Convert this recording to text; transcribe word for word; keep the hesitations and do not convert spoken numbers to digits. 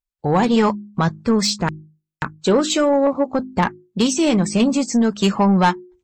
終わりを全うした。上昇を誇った理性の戦術の基本は、